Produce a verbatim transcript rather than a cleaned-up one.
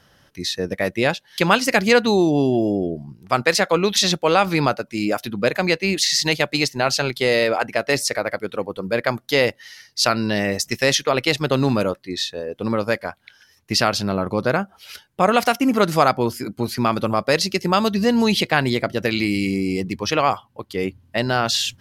της δεκαετίας. Και μάλιστα η καριέρα του Βαν Πέρσι ακολούθησε σε πολλά βήματα τη, αυτή του Μπέρκαμ, γιατί στη συνέχεια πήγε στην Arsenal και αντικατέστησε κατά κάποιο τρόπο τον Μπέρκαμ και σαν, ε, στη θέση του, αλλά και με το νούμερο, της, ε, το νούμερο δέκα της Arsenal αργότερα. Παρ' όλα αυτά, αυτή είναι η πρώτη φορά που, που θυμάμαι τον Βαν Πέρσι και θυμάμαι ότι δεν μου είχε κάνει για κάποια τρελή εντύπωση. Έλεγα, οκ, okay, ένας